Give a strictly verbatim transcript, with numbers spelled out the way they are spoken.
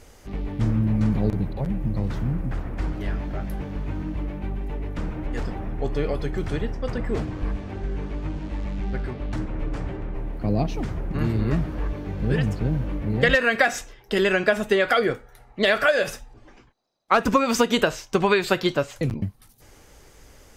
Auditor, gal žinoma? Ne, o, to, o tokių turit, va tokių? Tokių. Kalašų? Mhm. Turit? Keli rankas, keli rankas, aš tai juokauju. Ne, juokaujas. A, tu buvai visakytas, tu buvai visakytas.